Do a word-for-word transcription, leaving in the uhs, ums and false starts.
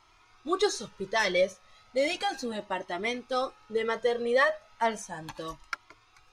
Muchos hospitales dedican su departamento de maternidad al santo.